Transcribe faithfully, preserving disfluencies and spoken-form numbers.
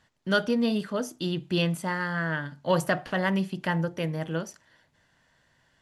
no tiene hijos y piensa o está planificando tenerlos,